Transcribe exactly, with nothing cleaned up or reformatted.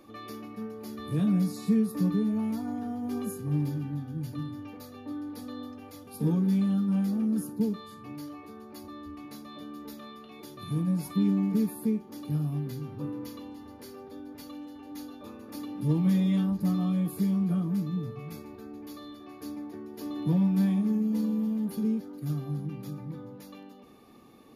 Hennes ljus på deras hand står vid hennes port, hennes bild i fickan. De är hjältarna i filmen, hon är flickan.